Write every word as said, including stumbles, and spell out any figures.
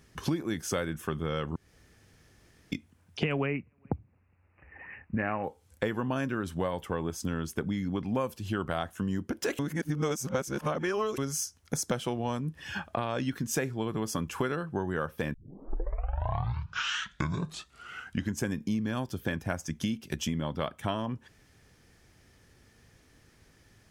completely excited for the. Can't wait. Now, a reminder as well to our listeners that we would love to hear back from you, particularly if it was a special one. Uh, you can say hello to us on Twitter, where we are fan. You can send an email to fantastic geek at gmail dot com.